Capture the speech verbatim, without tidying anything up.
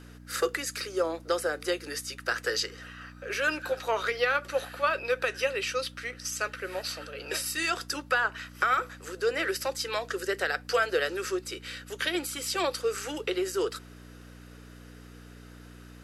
Focus client dans un diagnostic partagé. Je ne comprends rien. Pourquoi ne pas dire les choses plus simplement, Sandrine? Surtout pas. un. Vous donnez le sentiment que vous êtes à la pointe de la nouveauté. Vous créez une scission entre vous et les autres.